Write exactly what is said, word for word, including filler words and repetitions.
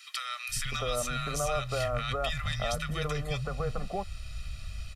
соревноваться за первое место в этом конкурсе.